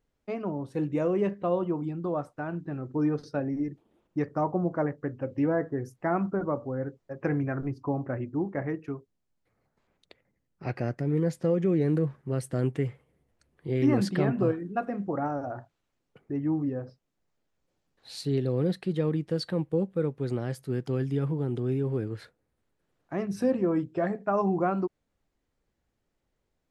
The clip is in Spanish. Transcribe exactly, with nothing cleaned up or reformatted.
Menos, el día de hoy ha estado lloviendo bastante, no he podido salir y he estado como que a la expectativa de que escampe para poder eh, terminar mis compras. ¿Y tú qué has hecho? Acá también ha estado lloviendo bastante y Sí, no entiendo, escampa. es la temporada de lluvias. Sí, lo bueno es que ya ahorita escampó, pero pues nada, estuve todo el día jugando videojuegos. Ah, ¿en serio? ¿Y qué has estado jugando?